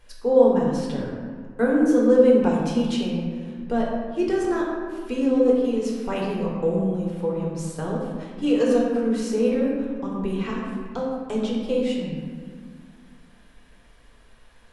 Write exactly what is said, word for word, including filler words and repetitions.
Schoolmaster earns a living by teaching, but he does not feel that he is fighting only for himself. He is a crusader on behalf of education.